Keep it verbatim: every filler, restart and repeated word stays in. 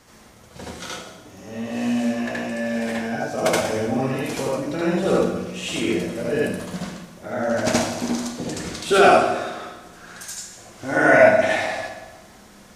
And I thought I had one of these fucking things open. Shit, I didn't. Alright. So, alright.